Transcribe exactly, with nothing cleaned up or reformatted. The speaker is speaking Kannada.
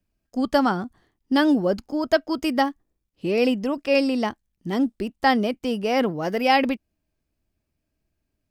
ಕೂತವಾ ನಂಗ್ ವದ್ಕೂತ ಕೂತಿದ್ದಾ ಹೇಳಿದ್ರೂ ಕೇಳ್ಲಿಲ್ಲ, ನಂಗ್ ಪಿತ್ತ ನೆತ್ತಿಗೇರ್ ವದರ್ಯಾಡ್ಬಿಟ್.